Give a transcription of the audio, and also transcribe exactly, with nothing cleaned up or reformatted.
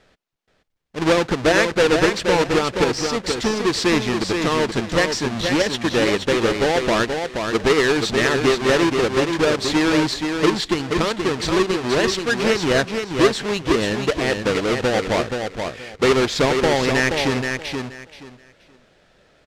And welcome back. Baylor baseball dropped a six two decision to the Tarleton Texans yesterday at Baylor Ballpark. The Bears now get ready for the Big twelve Series, hosting conference-leading West Virginia this weekend at Baylor Ballpark. Baylor softball in action.